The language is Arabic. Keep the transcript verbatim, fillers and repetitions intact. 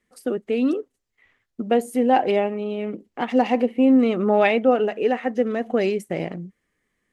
الشخص والتاني. بس لا يعني احلى حاجة فيه ان مواعيده لا الى حد ما كويسة يعني.